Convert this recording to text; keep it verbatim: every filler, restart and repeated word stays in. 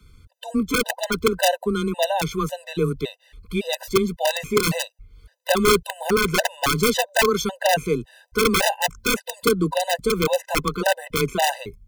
तुमच्या दुकानातील कारकुनाने मला आश्वासन दिले होते की एक्सचेंज पॉलिसी आहे, त्यामुळे तुम्हाला जर माझ्या शब्दावर शंका असेल तर मला आत्ताच तुमच्या दुकानाच्या व्यवस्थापकाला भेटायचं आहे.